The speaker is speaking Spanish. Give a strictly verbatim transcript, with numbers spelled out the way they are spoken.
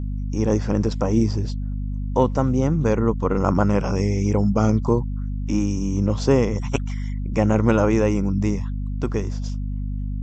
ir a diferentes países. O también verlo por la manera de ir a un banco y, no sé, ganarme la vida ahí en un día. ¿Tú qué dices?